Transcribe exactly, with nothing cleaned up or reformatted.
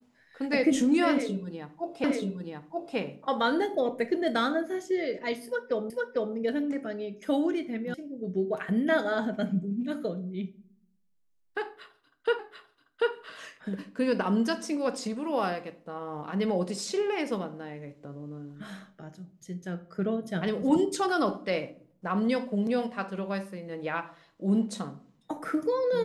아, 근데 중요한 근데, 질문이야. 꼭 해. 질문이야. 꼭 해. 아, 맞는 것 같아. 근데 나는 사실 알 수밖에 없, 수밖에 없는 게 상대방이 겨울이 되면 친구고 뭐고 안 나가. 난 못 나가, 언니. 그리고 남자친구가 집으로 와야겠다. 아니면 어디 실내에서 만나야겠다, 너는. 아, 맞아. 진짜 그러지 아니면 않고서. 온천은 어때? 남녀 공용 다 들어갈 수 있는 야, 온천. 아, 그거는